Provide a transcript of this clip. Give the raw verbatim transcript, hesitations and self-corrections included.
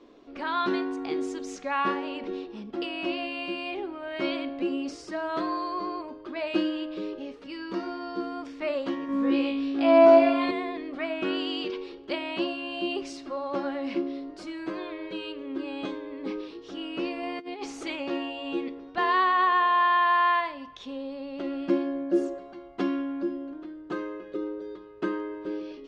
comment and subscribe, and it would be so great if you favorite and rate. Thanks for tuning in. Here saying bye, kids.